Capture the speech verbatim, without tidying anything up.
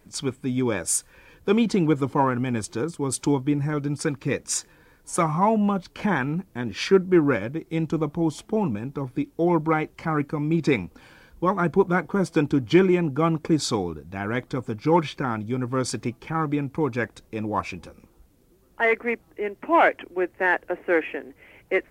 with the U S. The meeting with the foreign ministers was to have been held in Saint Kitts. So how much can and should be read into the postponement of the Albright-CARICOM meeting? Well, I put that question to Gillian Gunn-Clissold, director of the Georgetown University Caribbean Project in Washington. I agree in part with that assertion. It's